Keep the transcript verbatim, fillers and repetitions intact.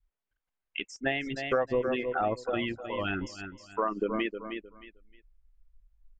Its name is probably also influenced from the myth.